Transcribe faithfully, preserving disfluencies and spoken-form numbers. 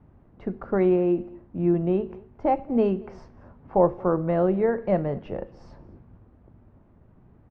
to create unique techniques for familiar images.